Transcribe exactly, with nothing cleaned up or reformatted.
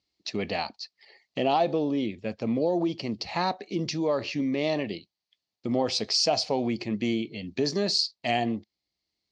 to adapt. And I believe that the more we can tap into our humanity, the more successful we can be in business and